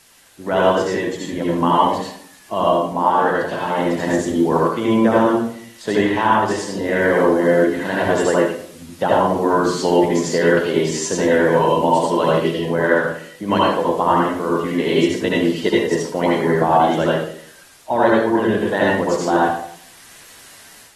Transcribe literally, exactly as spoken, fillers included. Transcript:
relative to the amount of moderate to high intensity work being done. So you have this scenario where you kind of have this like downward sloping staircase scenario of muscle glycogen where you might feel fine for a few days, but then you hit at this point where your body's like, all right, we're going to defend what's left.